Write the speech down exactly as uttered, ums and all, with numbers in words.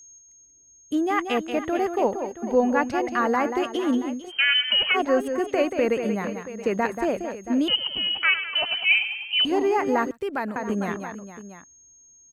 ᱤᱧᱟᱹᱜ ᱮᱴᱠᱮᱴᱚᱬᱮ ᱠᱚ ᱵᱚᱸᱜᱟ ᱴᱷᱮᱱ ᱟᱞᱟᱭᱛᱮ ᱤᱧ ᱨᱟᱹᱥᱠᱟᱹᱛᱮᱭ ᱯᱮᱨᱮᱡ ᱤᱧᱟ, ᱪᱮᱫᱟᱜ ᱥᱮ ᱱᱤᱛ ᱩᱭᱦᱟᱹᱨ ᱨᱮᱭᱟᱜ ᱞᱟᱹᱠᱛᱤ ᱵᱟᱹᱱᱩᱜ ᱛᱤᱧᱟ ᱾